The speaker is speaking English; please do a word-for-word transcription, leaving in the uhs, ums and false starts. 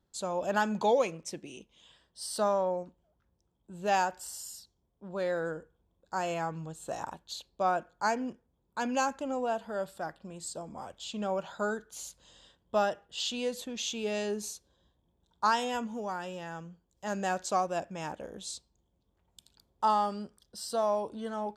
So, and I'm going to be. So that's where I am with that. But I'm I'm not going to let her affect me so much. You know, it hurts, but she is who she is. I am who I am, and that's all that matters. Um, so, you know,